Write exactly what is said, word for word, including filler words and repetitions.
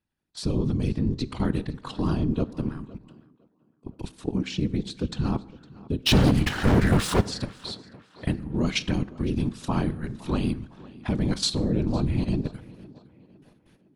So the maiden departed and climbed up the mountain. But before she reached the top, the giant heard her footsteps and rushed out breathing fire and flame, having a sword in one hand.